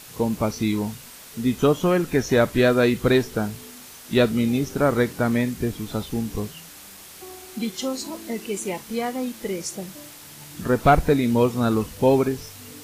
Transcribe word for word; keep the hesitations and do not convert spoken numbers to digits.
compasivo. Dichoso el que se apiada y presta, y administra rectamente sus asuntos. Dichoso el que se apiada y presta. Reparte limosna a los pobres,